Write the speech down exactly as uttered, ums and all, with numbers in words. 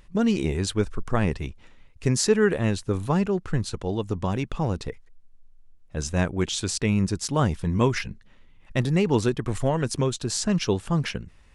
Money is, with propriety, considered as the vital principle of the body politic, as that which sustains its life and motion, and enables it to perform its most essential function.